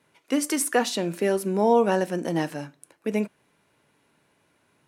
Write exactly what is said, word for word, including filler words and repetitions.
This discussion feels more relevant than ever, with